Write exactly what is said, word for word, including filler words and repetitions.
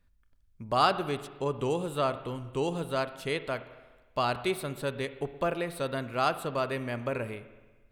ਬਾਅਦ ਵਿੱਚ ਉਹ ਦੋ ਹਜ਼ਾਰ ਤੋਂ ਦੋ ਹਜ਼ਾਰ ਛੇ ਤੱਕ ਭਾਰਤੀ ਸੰਸਦ ਦੇ ਉੱਪਰਲੇ ਸਦਨ ਰਾਜ ਸਭਾ ਦੇ ਮੈਂਬਰ ਰਹੇ।